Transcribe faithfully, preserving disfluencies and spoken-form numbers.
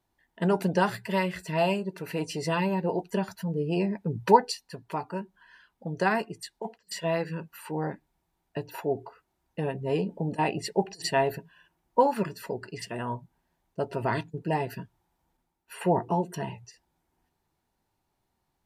En op een dag krijgt hij, de profeet Jesaja, de opdracht van de Heer, een bord te pakken om daar iets op te schrijven voor het volk. Uh, nee, om daar iets op te schrijven over het volk Israël, dat bewaard moet blijven. Voor altijd.